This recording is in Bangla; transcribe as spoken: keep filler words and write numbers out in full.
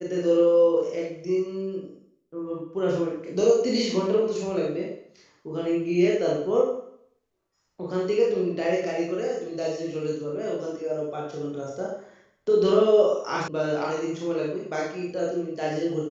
এতে ধরো একদিন পুরো সময় ধরো তিরিশ ঘন্টার মতো সময় লাগবে। ওখানে গিয়ে তারপর ওখান থেকে তুমি ডাইরেক্ট গাড়ি করে তুমি দার্জিলিং চলে যেতে পারবে। ওখান থেকে আরো পাঁচ ছ ঘন্টা রাস্তা। তো ধরো আট বা আড়াই দিন সময় লাগবে। বাকিটা তুমি দার্জিলিং ঘুরতে